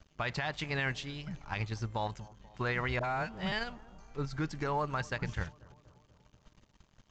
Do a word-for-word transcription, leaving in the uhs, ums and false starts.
By attaching energy, I can just evolve to Flareon, and it's good to go on my second turn.